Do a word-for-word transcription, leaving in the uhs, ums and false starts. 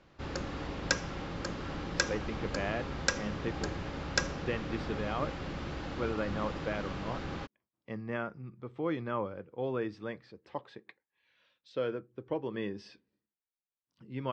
they think are bad, and people then disavow it, whether they know it's bad or not. And now, before you know it, all these links are toxic. So the, the problem is, you might